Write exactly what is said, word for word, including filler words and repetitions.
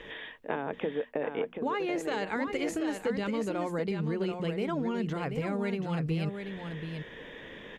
Uh, cause, uh, uh, Why is that? Aren't isn't this the demo that already really like they don't want to drive? They already want to be in.